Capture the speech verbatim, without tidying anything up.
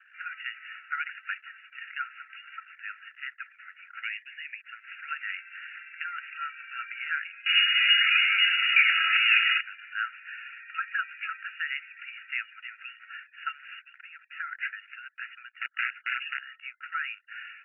Ukraine.